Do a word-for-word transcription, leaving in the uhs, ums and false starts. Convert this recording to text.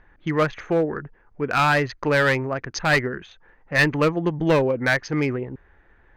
He rushed forward, with eyes glaring like a tiger's, and levelled a blow at Maximilian.